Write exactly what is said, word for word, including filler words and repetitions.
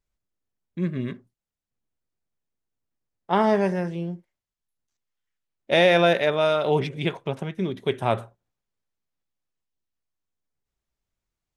Uhum. Ah, é verdade. É, ela, ela hoje em dia é completamente inútil, coitada.